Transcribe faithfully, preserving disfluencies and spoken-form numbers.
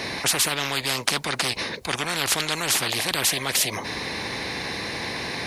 No se sabe muy bien qué, porque, porque uno en el fondo no es feliz, era así Máximo.